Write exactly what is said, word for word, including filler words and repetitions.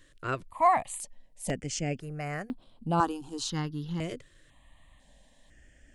"Of course," said the Shaggy Man, nodding his shaggy head.